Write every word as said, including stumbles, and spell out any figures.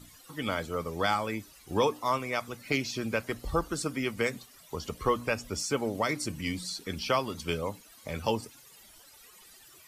organizer of the rally wrote on the application that the purpose of the event was to protest the civil rights abuse in Charlottesville and host